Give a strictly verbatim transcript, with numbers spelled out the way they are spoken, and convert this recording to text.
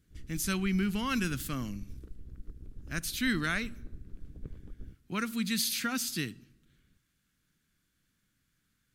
And so we move on to the phone. That's true, right? What if we just trusted?